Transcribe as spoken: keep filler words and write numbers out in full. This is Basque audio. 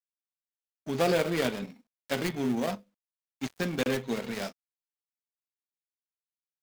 Udalerriaren herriburua izen bereko herria da.